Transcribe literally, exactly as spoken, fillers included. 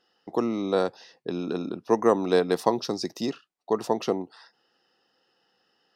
كل ال ال الprogram ل لfunctions كتير، كل function